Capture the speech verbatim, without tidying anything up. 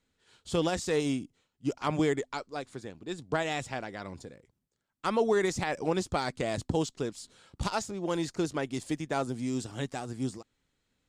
So let's say you, I'm wearing, I, like, for example, this bright-ass hat I got on today. I'm going to wear this hat on this podcast, post clips. Possibly one of these clips might get fifty thousand views, one hundred thousand views.